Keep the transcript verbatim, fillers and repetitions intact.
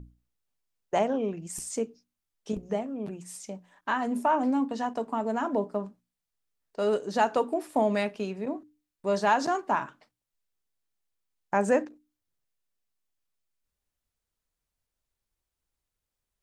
delícia, que delícia. Ah, não fala não, que eu já tô com água na boca. Tô- já tô com fome aqui, viu? Vou já jantar. Fazer